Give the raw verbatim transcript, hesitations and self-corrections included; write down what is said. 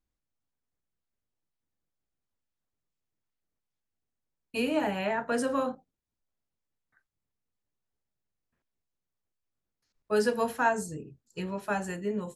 E é, depois eu vou, depois eu vou fazer. Eu vou fazer de novo.